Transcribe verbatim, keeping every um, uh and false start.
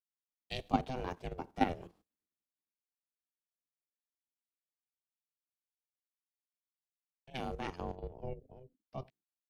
e poi tornate in battello. E vabbè, un, un, un po'